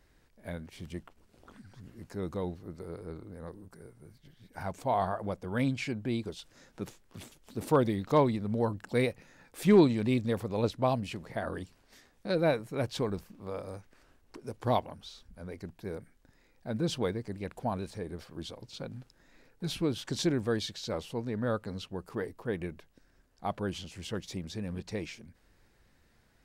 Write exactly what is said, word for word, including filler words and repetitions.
and should you go, uh, you know, how far, what the range should be, because the, the further you go, you, the more fuel you need, and therefore the less bombs you carry. Uh, that that sort of uh, the problems, and they could, uh, and this way they could get quantitative results. And this was considered very successful. The Americans were crea created operations research teams in imitation.